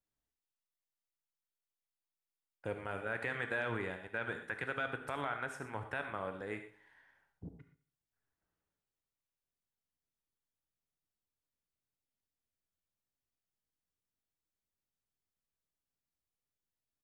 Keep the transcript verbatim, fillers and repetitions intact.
طب ما ده جامد قوي يعني، ده ب... انت كده بقى بتطلع الناس المهتمة ولا ايه؟